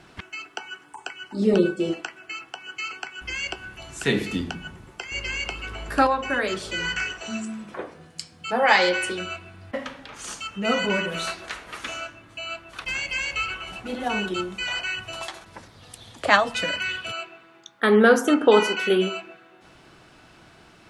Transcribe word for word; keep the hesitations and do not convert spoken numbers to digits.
Unity. Safety. Cooperation. Variety. No borders. Belonging. Culture. And most importantly,